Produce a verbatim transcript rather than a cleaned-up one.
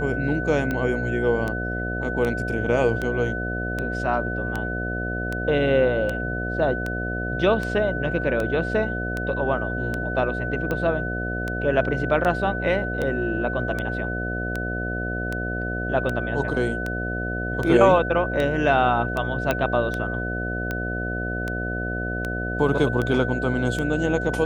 nunca hemos, habíamos llegado a, a cuarenta y tres grados, ¿qué hablo ahí? Exacto, man. Eh, o sea, yo sé, no es que creo, yo sé, o bueno, mm. o tal, los científicos saben que la principal razón es el, la contaminación. La contaminación. Okay. Okay. Y lo otro es la famosa capa de ozono. ¿Por qué? Porque la contaminación daña la capa